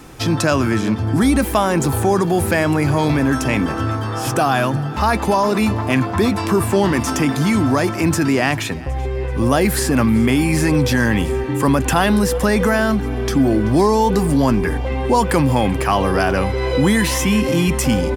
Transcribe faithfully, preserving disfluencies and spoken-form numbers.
Television redefines affordable family home entertainment. Style, high quality, and big performance take you right into the action. Life's an amazing journey, from a timeless playground to a world of wonder. Welcome home, Colorado. We're C E T.